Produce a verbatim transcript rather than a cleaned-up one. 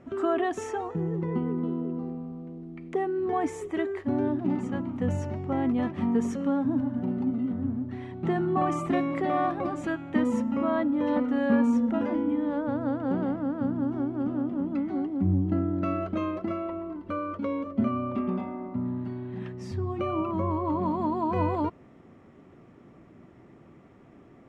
Coração, de mostra casa de Espanha, de Espanha, de mostra casa de Espanha, de Espanha. Sonho